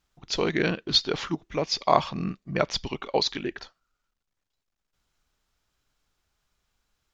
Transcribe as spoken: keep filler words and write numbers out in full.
Flugzeuge ist der Flugplatz Aachen-Merzbrück ausgelegt.